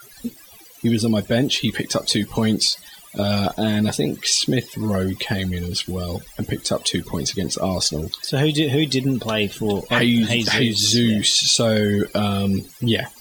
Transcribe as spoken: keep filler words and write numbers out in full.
he was on my bench. He picked up two points. Uh, and I think Smith Rowe came in as well and picked up two points against Arsenal. So who did who didn't play for uh, Jesus? Jesus. Yeah. So um, yeah,